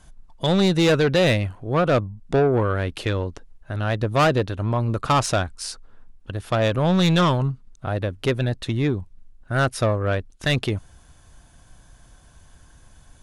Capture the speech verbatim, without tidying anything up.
Only the other day, what a boar I killed, and I divided it among the Cossacks. But if I had only known, I'd have given it to you. That's all right, thank you.